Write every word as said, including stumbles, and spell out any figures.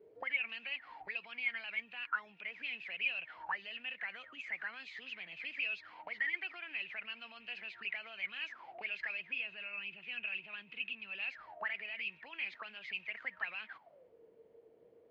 Anteriormente lo ponían a la venta a un precio inferior al del mercado y sacaban sus beneficios. El teniente coronel Fernando Montes ha explicado además que los cabecillas de la organización realizaban triquiñuelas para quedar impunes cuando se interceptaba